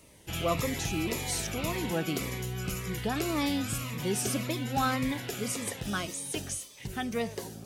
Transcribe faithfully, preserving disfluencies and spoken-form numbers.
Welcome to Storyworthy. You guys, this is a big one. This is my six hundredth